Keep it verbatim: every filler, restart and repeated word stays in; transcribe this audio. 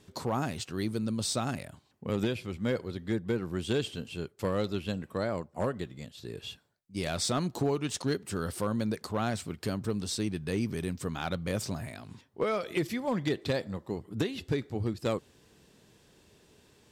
Christ or even the Messiah. Well, this was met with a good bit of resistance for others in the crowd argued against this. Yeah, some quoted Scripture affirming that Christ would come from the seed of David and from out of Bethlehem. Well, if you want to get technical, these people who thought